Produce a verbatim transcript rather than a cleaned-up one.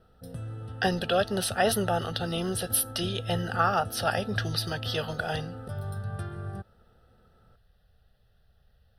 Ein bedeutendes Eisenbahnunternehmen setzt D N A zur Eigentumsmarkierung ein.